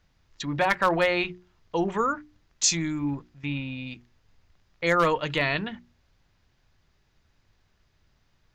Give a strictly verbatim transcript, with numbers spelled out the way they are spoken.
So we back our way over to the arrow again.